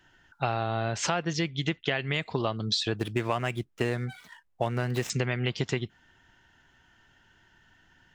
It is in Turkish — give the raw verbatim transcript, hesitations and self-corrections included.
Aa, sadece gidip gelmeye kullandım bir süredir. Bir Van'a gittim. Ondan öncesinde memlekete gittim.